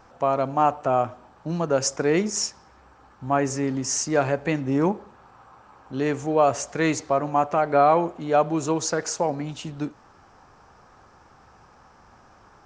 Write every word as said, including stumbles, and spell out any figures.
para matar uma das três, mas ele se arrependeu, levou as três para um matagal e abusou sexualmente do,